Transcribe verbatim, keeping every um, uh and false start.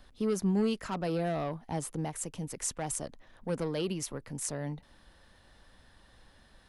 He was muy caballero, as the Mexicans express it, where the ladies were concerned.